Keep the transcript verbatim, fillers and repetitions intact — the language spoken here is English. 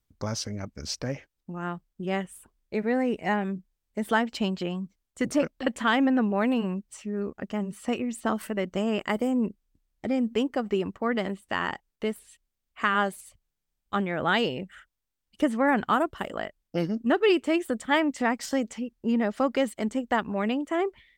blessing of this day. Wow. Yes. It really um is life-changing to take the time in the morning to, again, set yourself for the day. I didn't I didn't think of the importance that this has on your life because we're on autopilot. Mm-hmm. Nobody takes the time to actually take, you know, focus and take that morning time